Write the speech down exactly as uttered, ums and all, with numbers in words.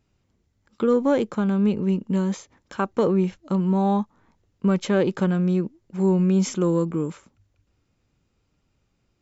global economic weakness coupled with A more mature economy would mean slower growth